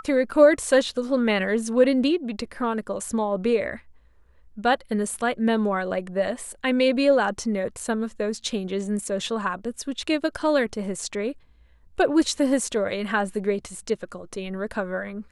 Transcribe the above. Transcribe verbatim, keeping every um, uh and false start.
To record such little manners would indeed be to chronicle small beer. But in a slight memoir like this, I may be allowed to note some of those changes in social habits which give a color to history, but which the historian has the greatest difficulty in recovering.